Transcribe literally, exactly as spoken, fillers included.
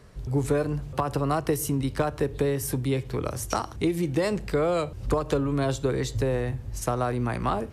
Guvern, patronate, sindicate pe subiectul ăsta. Evident că toată lumea își dorește salarii mai mari.